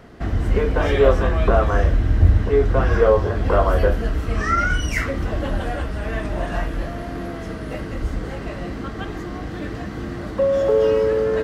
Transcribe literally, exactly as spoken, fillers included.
中間医療センター前、中間医療センター前です。